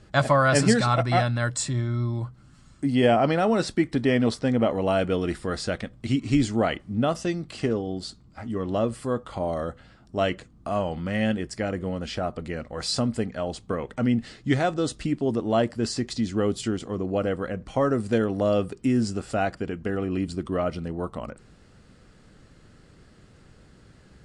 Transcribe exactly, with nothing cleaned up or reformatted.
F R S has got to be I, in there too. Yeah, I mean, I want to speak to Daniel's thing about reliability for a second. He he's right. Nothing kills your love for a car like, oh man, it's got to go in the shop again, or something else broke. I mean, you have those people that like the sixties Roadsters or the whatever, and part of their love is the fact that it barely leaves the garage and they work on it.